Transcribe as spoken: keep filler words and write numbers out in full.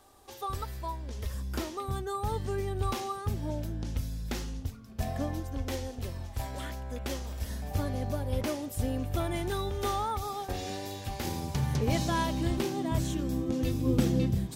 On the phone, come on over, you know I'm home. Close the window, lock the door. Funny, but it don't seem funny no more. If I could, I surely would